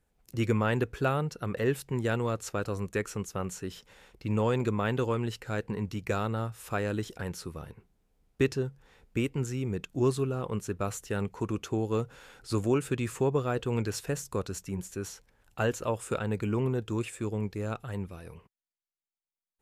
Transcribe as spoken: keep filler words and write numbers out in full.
Die Gemeinde plant, am elften Januar zweitausendsechsundzwanzig die neuen Gemeinderäumlichkeiten in Digana feierlich einzuweihen. Bitte beten Sie mit Ursula und Sebastian Kodutore sowohl für die Vorbereitungen des Festgottesdienstes als auch für eine gelungene Durchführung der Einweihung.